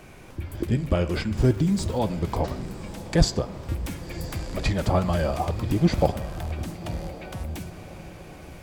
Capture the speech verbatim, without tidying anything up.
den Bayerischen Verdienstorden bekommen. Gestern. Martina Thalmeier hat mit ihr gesprochen.